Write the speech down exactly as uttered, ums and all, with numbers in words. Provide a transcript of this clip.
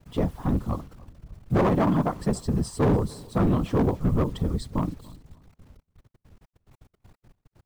Jeff Hancock. Though I don't have access to the source, so I'm not sure what provoked her response.